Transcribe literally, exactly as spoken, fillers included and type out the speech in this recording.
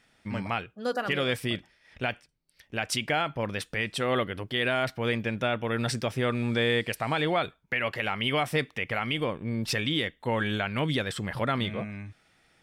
muy mal. No tan Quiero amigo. decir, la, la chica, por despecho, lo que tú quieras, puede intentar poner una situación de que está mal igual, pero que el amigo acepte, que el amigo se líe con la novia de su mejor amigo... Mm.